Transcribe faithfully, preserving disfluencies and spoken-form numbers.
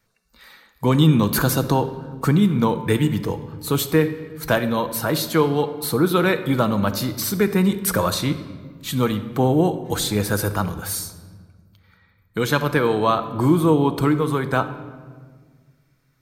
五人の司と九人のレビ人、そして二人の祭司長をそれぞれユダの町すべてに使わし、主の律法を教えさせたのです。ヨシャパテ王は偶像を取り除いた